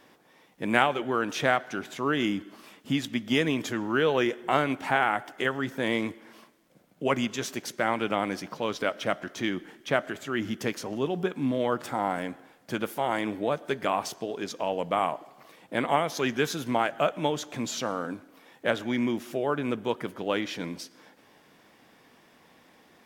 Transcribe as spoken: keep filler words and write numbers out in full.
And now that we're in chapter three, he's beginning to really unpack everything, what he just expounded on as he closed out chapter two. Chapter three, he takes a little bit more time to define what the gospel is all about. And honestly, this is my utmost concern as we move forward in the book of Galatians.